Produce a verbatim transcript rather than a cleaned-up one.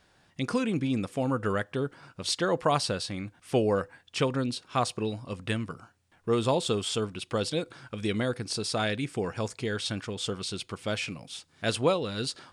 including being the former director of sterile processing for Children's Hospital of Denver. Rose also served as president of the American Society for Healthcare Central Services Professionals, as well as